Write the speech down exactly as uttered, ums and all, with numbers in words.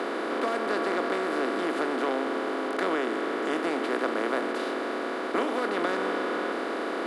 端着这个杯子一分钟，各位一定觉得没问题。如果你们